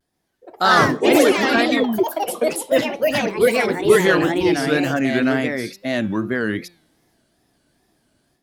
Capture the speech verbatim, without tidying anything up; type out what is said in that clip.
Um, anyway, we're here with Ethan Honey tonight, and we're very excited.